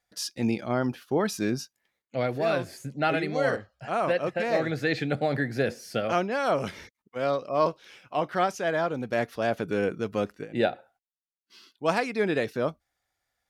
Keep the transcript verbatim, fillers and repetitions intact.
in the armed forces. Oh, I was. Phil, Not anymore. Oh, that, okay. That organization no longer exists. So. Oh, no. Well, I'll I'll cross that out on the back flap of the, the book then. Yeah. Well, how you doing today, Phil?